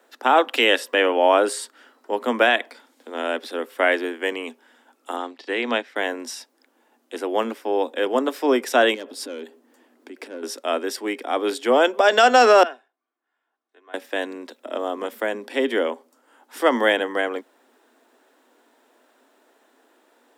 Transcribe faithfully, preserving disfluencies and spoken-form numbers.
podcast, baby boys. Welcome back to another episode of Fries with Vinny. Um, today, my friends, is a wonderful, a wonderfully exciting episode because uh, this week I was joined by none other than my friend, uh, my friend Pedro from Random Rambling.